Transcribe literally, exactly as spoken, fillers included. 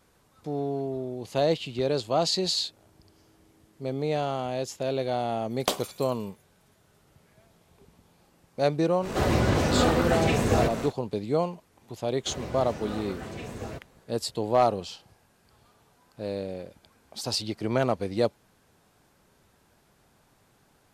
που θα έχει γερές βάσεις με μία, έτσι θα έλεγα, μίξ παιχτών έμπειρων, σίγουρα ταλαντούχων παιδιών που θα ρίξουν πάρα πολύ έτσι το βάρος ε, στα συγκεκριμένα παιδιά